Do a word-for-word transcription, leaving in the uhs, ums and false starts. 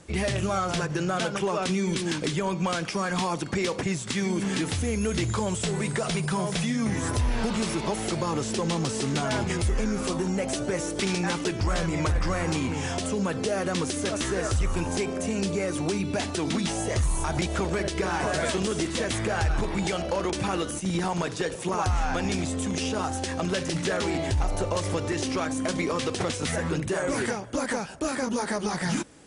Headlines like the nine o'clock news. A young man trying hard to pay up his dues. The fame know they come, so it got me confused. Who gives a fuck about a storm? I'm a tsunami. So aiming for the next best thing after Grammy. My granny told my dad I'm a success. You can take ten years way back to recess. I be correct guy, so know the test guy. Put me on autopilot, see how my jet fly. My name is Two Shots, I'm legendary. After us for diss tracks, every other person secondary. Blacka, blacka, blacka, blacka, blacka.